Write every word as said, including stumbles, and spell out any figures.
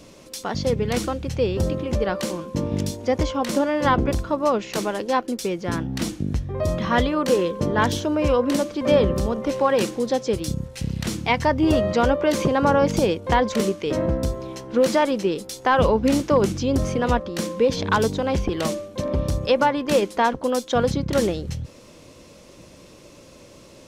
পাশের বেল আইকনটিতে একটি ক্লিক দিয়ে রাখুন যাতে সব ধরনের আপডেট খবর সবার আগে আপনি পেয়ে যান। ঢালিউডের লাস্যময়ী অভিনেত্রীদের মধ্যে পড়ে পূজা চেরি। একাধিক জনপ্রিয় সিনেমা রয়েছে তার ঝুলিতে। রোজার ঈদে তার অভিনীত জিন সিনেমাটি বেশ আলোচনায় ছিল। এবার ঈদে তার কোনো চলচ্চিত্র নেই।